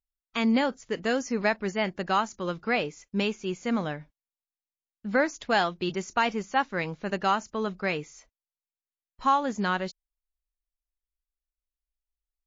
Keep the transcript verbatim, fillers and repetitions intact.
and notes that those who represent the gospel of grace may see similar. Verse twelve b Despite his suffering for the gospel of grace, Paul is not ashamed